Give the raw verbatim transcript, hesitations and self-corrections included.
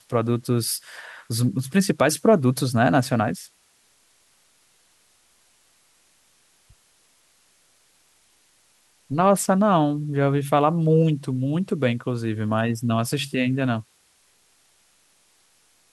produtos, os, os principais produtos, né, nacionais. Nossa, não, já ouvi falar muito, muito bem, inclusive, mas não assisti ainda não.